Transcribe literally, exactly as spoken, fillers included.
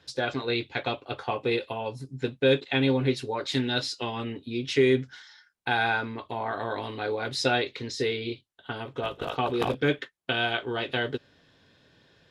definitely pick up a copy of the book. Anyone who's watching this on YouTube um, or, or on my website can see I've got, got a copy of the book uh, right there.